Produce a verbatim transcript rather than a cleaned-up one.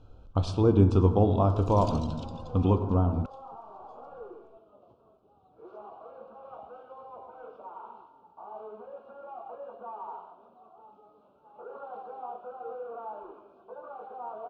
I slid into the vault-like apartment and looked round.